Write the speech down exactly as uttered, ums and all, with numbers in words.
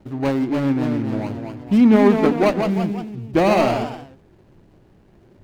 his way in anymore. He knows that what he does